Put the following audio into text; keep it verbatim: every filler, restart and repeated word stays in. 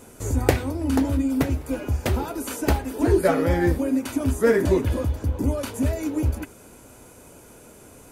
That really, very good.